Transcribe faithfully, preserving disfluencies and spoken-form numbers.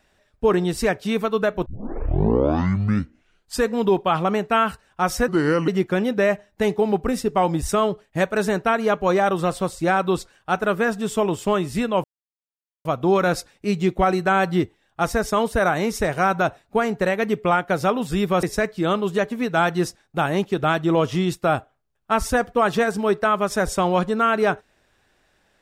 por iniciativa do deputado. Segundo o parlamentar, a C D L de Canindé tem como principal missão representar e apoiar os associados através de soluções inovadoras e de qualidade. A sessão será encerrada com a entrega de placas alusivas aos sete anos de atividades da entidade lojista. A septuagésima oitava sessão ordinária